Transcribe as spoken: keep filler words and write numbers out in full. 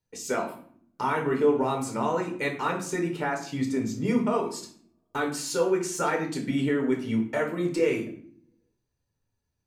Myself, I'm Raheel Ramzanali, and I'm CityCast Houston's new host. I'm so excited to be here with you every day